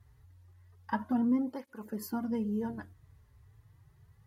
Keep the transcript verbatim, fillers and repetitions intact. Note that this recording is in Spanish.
Actualmente es profesor de guion.